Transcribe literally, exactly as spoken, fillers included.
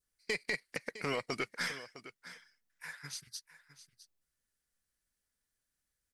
الموضوع الموضوع